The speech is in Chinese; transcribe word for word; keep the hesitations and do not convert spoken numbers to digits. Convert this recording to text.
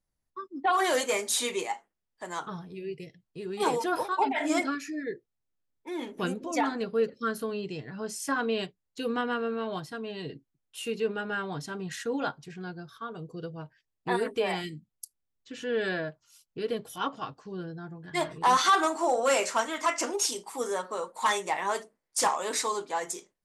稍微有一点区别，可能。啊，有一点，有一点，对我我就是上我感觉，部它是嗯，你你讲。臀部呢，你会宽松一点，然后下面就慢慢慢慢往下面去，就慢慢往下面收了。就是那个哈伦裤的话，有一嗯，对。点，就是有一点垮垮裤的那种感对，觉，有呃，点垮。哈伦裤我也穿，就是它整体裤子会宽一点，然后脚又收的比较紧。